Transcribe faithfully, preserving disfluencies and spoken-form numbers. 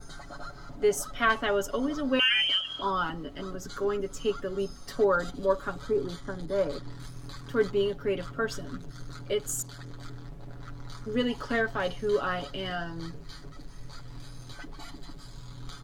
this path I was always aware on and was going to take the leap toward more concretely someday, toward being a creative person. It's really clarified who I am